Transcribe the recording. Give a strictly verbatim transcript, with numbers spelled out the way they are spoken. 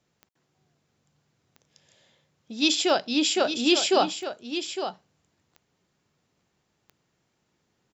еще еще еще еще